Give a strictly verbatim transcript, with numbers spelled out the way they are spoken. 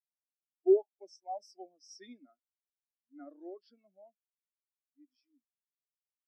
Бог послав свого Сина, народженого від жінки.